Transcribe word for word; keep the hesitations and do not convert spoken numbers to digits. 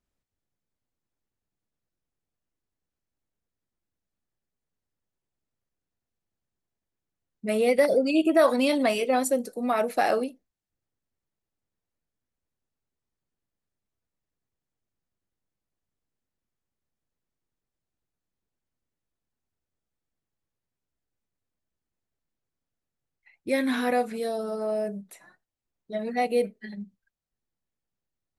ميادة، قولي لي كده أغنية الميادة مثلا تكون معروفة قوي. يا نهار أبيض. جميلة جدا.